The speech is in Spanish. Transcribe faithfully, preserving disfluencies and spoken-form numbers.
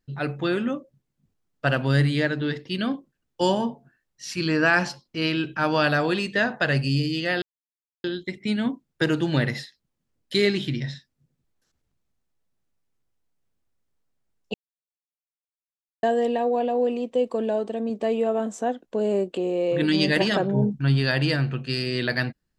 al pueblo para poder llegar a tu destino, o si le das el agua a la abuelita para que ella llegue al al destino, pero tú mueres. ¿Qué elegirías? La del agua a la abuelita y con la otra mitad yo avanzar, puede Porque que no mientras llegarían, po, camino. no llegarían, porque la cantidad